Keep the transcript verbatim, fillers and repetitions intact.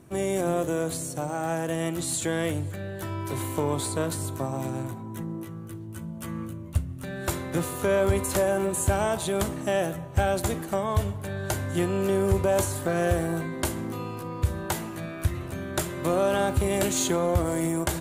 The other side, and you strain to force a smile. The fairy tale inside your head has become your new best friend. But I can assure you